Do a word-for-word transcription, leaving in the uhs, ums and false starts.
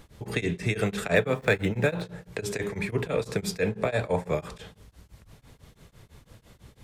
proprietären Treiber verhindert, dass der Computer aus dem Standby aufwacht.